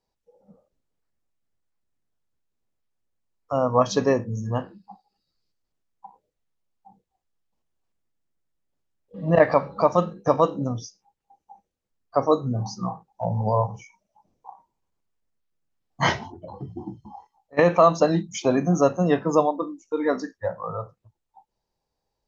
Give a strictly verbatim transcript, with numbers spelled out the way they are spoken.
Ha, bahçede yediniz yine. Ne ya kaf- kafa kafa dinlemişsin. Kafa dinlemişsin o. Allah olmuş. E tamam sen ilk müşteriydin zaten yakın zamanda bir müşteri gelecek ya. Böyle.